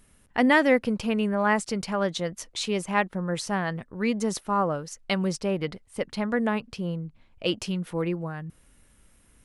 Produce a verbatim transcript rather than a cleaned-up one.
Another, containing the last intelligence she has had from her son, reads as follows and was dated September nineteenth, eighteen forty-one.